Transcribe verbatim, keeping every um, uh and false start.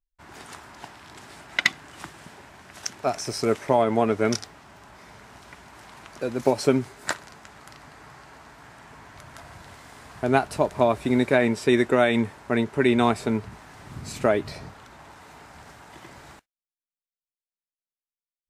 That's the sort of prime one of them at the bottom. And that top half, you can again see the grain running pretty nice and straight.